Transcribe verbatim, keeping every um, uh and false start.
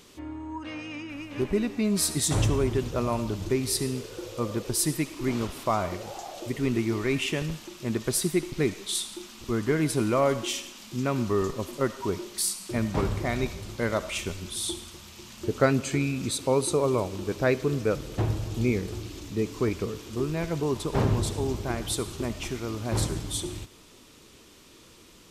The Philippines is situated along the basin of the Pacific Ring of Fire between the Eurasian and the Pacific plates, where there is a large number of earthquakes and volcanic eruptions. The country is also along the typhoon belt near the equator, vulnerable to almost all types of natural hazards.